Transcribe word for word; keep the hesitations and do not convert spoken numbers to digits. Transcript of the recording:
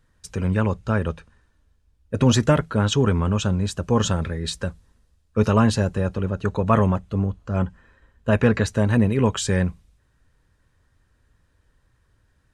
jalot taidot ja tunsi tarkkaan suurimman osan niistä porsaanreistä, joita lainsäätäjät olivat joko varomattomuuttaan tai pelkästään hänen ilokseen